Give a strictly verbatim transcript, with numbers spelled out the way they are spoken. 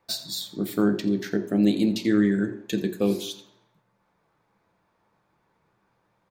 This referred to a trip from the interior to the coast.